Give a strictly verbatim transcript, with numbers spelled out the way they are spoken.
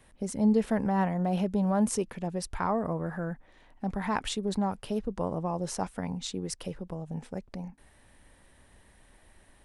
His indifferent manner may have been one secret of his power over her, and perhaps she was not capable of all the suffering she was capable of inflicting.